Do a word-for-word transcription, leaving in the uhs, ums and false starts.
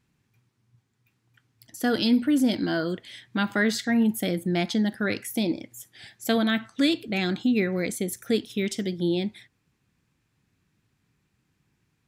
So in present mode, my first screen says matching the correct sentence. So when I click down here where it says click here to begin,